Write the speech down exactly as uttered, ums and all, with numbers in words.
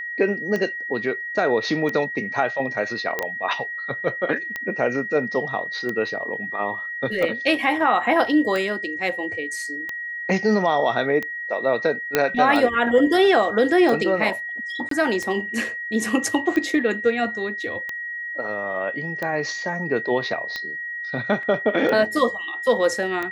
跟那个我觉得在我心目中鼎泰丰才是小笼包，那才是正宗好吃的小笼包。对，哎、欸，还好还好，英国也有鼎泰丰可以吃。哎、欸，真的吗？我还没找到，在在有啊有啊，伦敦有伦敦有鼎泰丰，不知道你从你从中部去伦敦要多久？呃，应该三个多小时。呃，坐什么？坐火车吗？